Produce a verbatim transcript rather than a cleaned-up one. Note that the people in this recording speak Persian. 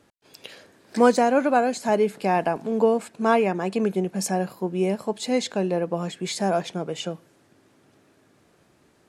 ماجرا رو براش تعریف کردم. اون گفت مریم اگه میدونی پسر خوبیه خب چه اشکالی داره باهاش بیشتر آشنا بشو.